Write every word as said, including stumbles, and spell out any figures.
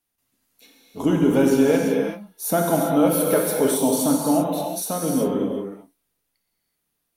Rue de Vazières, cinquante-neuf, quatre cent cinquante Saint-Lenoble